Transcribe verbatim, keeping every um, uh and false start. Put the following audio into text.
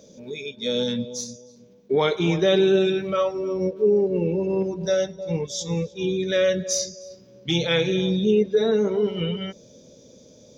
زوجت وإذا الموءودة سئلت بأي ذنب